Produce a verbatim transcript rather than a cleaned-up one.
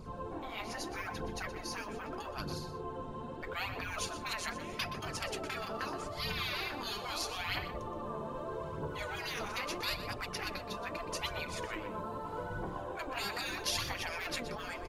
Use this power to protect yourself and others. The Grand Guards will measure everyone's H P or health. Yeah, obviously. You run out of H P, you'll be taken to the continue screen. The Blue Guard shows your magic point.